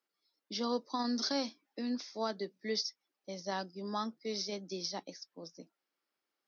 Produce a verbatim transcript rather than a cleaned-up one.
Je reprendrai une fois de plus les arguments que j'ai déjà exposés.